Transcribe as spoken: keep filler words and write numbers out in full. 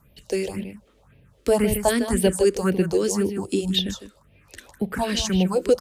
чотири. Перестаньте запитувати дозвіл у інших. У кращому випадку